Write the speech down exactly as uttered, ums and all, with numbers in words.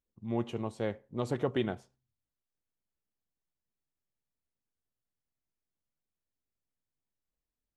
Mucho, no sé. No sé qué opinas.